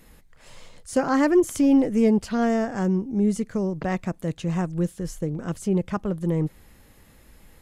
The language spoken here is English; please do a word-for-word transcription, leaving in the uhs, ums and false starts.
So I haven't seen the entire um, musical backup that you have with this thing. I've seen a couple of the names.